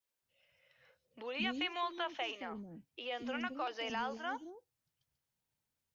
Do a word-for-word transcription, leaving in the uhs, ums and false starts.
Volia fer molta feina, i entre una cosa i l'altra...